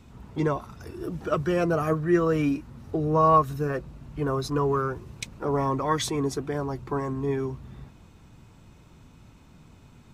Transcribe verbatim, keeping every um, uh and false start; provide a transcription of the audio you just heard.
you know, a band that I really love that, you know, is nowhere around our scene is a band like Brand New.